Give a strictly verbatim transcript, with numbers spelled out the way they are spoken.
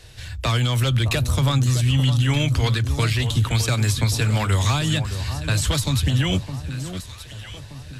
par une enveloppe de quatre-vingt-dix-huit millions pour des projets qui concernent essentiellement le rail, soixante millions